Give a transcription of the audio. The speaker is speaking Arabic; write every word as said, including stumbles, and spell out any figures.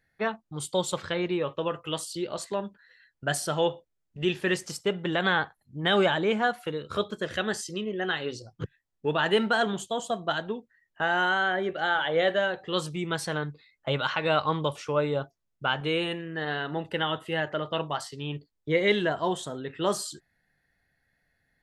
مستوصف خيري يعتبر كلاس سي اصلا. بس اهو دي الفيرست ستيب اللي انا ناوي عليها في خطة الخمس سنين اللي انا عايزها. وبعدين بقى المستوصف بعده هيبقى عيادة كلاس بي مثلا، هيبقى حاجة انضف شوية. بعدين آه، ممكن اقعد فيها ثلاث اربع سنين، يا الا اوصل لكلاس